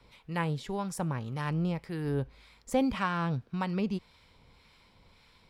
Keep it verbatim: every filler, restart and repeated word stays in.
ในช่วงสมัยนั้นเนี่ยคือเส้นทางมันไม่ดี